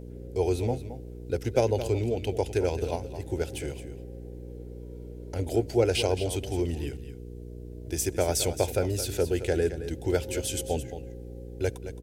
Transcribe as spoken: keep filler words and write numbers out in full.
Heureusement, la plupart d'entre nous ont emporté leurs draps et couvertures. Un gros poêle à charbon se trouve au milieu. Des séparations par famille se fabriquent à l'aide de couvertures suspendues. La